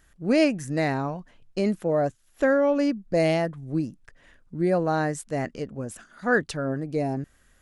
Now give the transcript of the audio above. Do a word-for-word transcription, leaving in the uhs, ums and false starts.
Wiggs, now in for a thoroughly bad week, realized that it was her turn again.